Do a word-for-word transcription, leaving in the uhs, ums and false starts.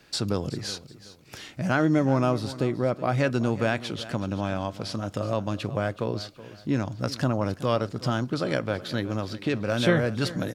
disabilities. And I remember when I was a state rep, I had the Novaxxers come into my office, and I thought, oh, a bunch of wackos. You know, that's kind of what I thought at the time, because I got vaccinated when I was a kid, but I never sure. had this many.